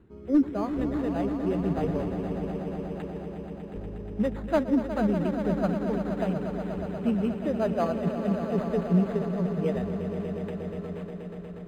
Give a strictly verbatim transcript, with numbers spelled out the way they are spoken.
Unsere Reich werden bei Nüchtern unsere die Lichte van God skyn. Die liefde wat daar is in Christus Jesus ons Here.